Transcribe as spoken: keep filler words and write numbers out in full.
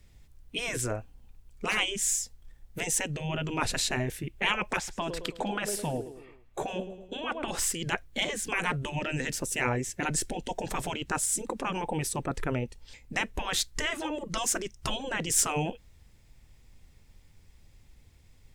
Isa, Laís, vencedora do MasterChef, é uma participante que começou com uma torcida esmagadora nas redes sociais. Ela despontou como favorita assim que o programa começou praticamente. Depois teve uma mudança de tom na edição.